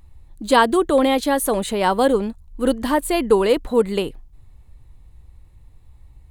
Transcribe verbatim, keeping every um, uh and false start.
जादूटोण्याच्या संशयावरून वृद्धाचे डोळे फोडले.